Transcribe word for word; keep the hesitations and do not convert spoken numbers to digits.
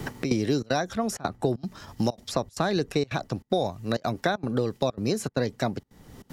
ปีเรื่องร้ายក្នុងសហគមន៍មកផ្សព្វផ្សាយលើគេហទំព័រនៃអង្គការមណ្ឌលព័ត៌មានស្ត្រីកម្ពុជា